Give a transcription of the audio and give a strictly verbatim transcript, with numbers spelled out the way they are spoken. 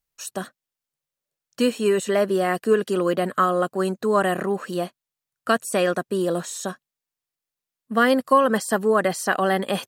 Tyhjyys leviää kylkiluiden alla kuin tuore ruhje, katseilta piilossa. Vain kolmessa vuodessa olen ehtinyt